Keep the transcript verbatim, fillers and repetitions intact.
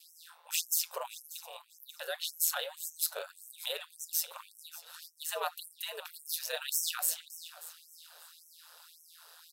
o sincronismo, apesar que saiu um Fusca vermelho, o sincronismo, eles eu até entendo porque eles fizeram esse chassi.